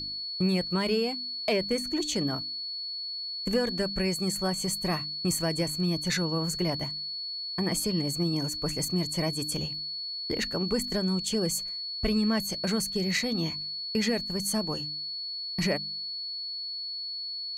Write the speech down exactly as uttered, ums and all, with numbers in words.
«Нет, Мария, это исключено», — твердо произнесла сестра, не сводя с меня тяжелого взгляда. Она сильно изменилась после смерти родителей. Слишком быстро научилась принимать жесткие решения и жертвовать собой. Жертв...